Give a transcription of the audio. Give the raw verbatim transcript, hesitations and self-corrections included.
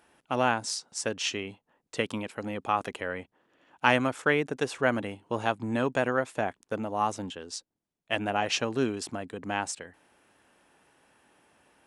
"Alas," said she, taking it from the apothecary, "I am afraid that this remedy will have no better effect than the lozenges, and that I shall lose my good master."